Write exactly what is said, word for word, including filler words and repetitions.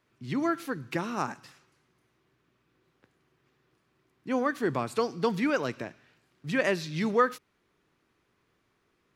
You work for God. You don't work for your boss. Don't, don't view it like that. View it as you work for